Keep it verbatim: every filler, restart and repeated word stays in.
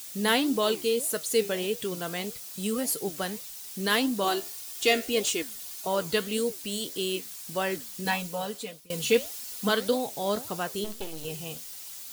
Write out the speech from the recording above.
Nine ball के सबसे बड़े tournament US open, nine ball championship और W P a world nine ball championship मर्दों और खवातीन के लिए हैं।